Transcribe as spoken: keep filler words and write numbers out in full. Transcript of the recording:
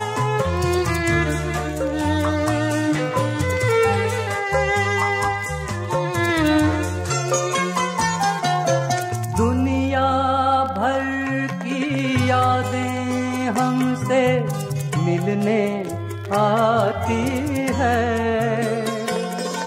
दुनिया भर की यादें हमसे मिलने आती है।